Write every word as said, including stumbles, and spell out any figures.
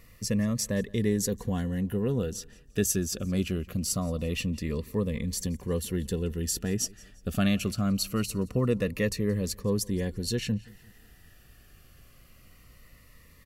has announced that it is acquiring Gorillas. This is a major consolidation deal for the instant grocery delivery space. The Financial Times first reported that Getir has closed the acquisition